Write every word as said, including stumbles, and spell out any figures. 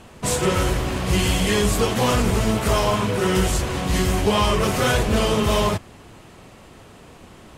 He is the one who conquers. You are a threat no longer.